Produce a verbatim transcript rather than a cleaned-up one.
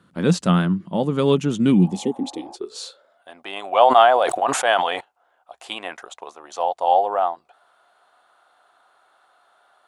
By this time, all the villagers knew of the circumstances, and being well nigh like one family, a keen interest was the result all around.